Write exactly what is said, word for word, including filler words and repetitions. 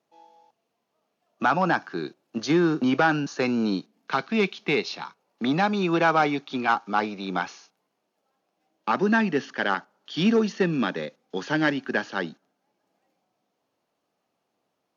まもなくじゅうにばん線に各駅停車南浦和行きが参ります。危ないですから黄色い線までお下がりください。